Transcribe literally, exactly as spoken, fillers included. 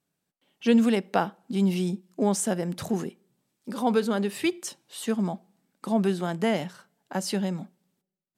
Je ne voulais pas d'une vie où on savait me trouver. Grand besoin de fuite, sûrement. Grand besoin d'air, assurément.